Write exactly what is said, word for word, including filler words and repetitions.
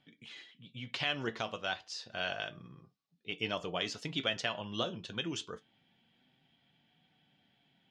you can recover that um, in other ways. I think he went out on loan to Middlesbrough.